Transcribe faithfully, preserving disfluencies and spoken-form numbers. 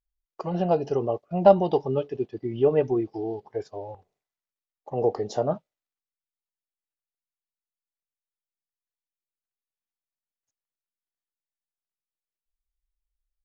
그런 생각이 들어. 막 횡단보도 건널 때도 되게 위험해 보이고, 그래서 그런 거 괜찮아?